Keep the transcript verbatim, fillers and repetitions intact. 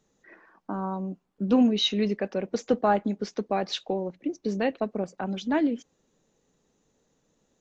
думающие люди, которые поступают, не поступают в школу, в принципе, задают вопрос, а нужна ли